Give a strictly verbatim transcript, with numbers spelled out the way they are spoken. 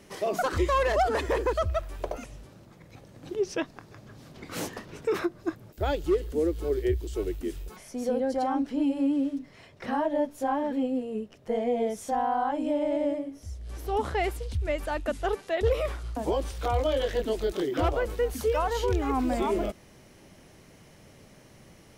Oh, Isa. Կա երգ, որը որ երկուսով եք երգ։ Սիրո ճամփին քարը ծաղիկ տեսա ես։ Սոխ ես ինչ մեծ ակտրտելի։ Ոնց կարող է երեխեն թոկետրի։ Բայց դե կարևոր չի համը։